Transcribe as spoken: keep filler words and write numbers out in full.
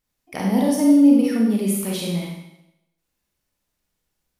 A narozeniny bychom měli stažené.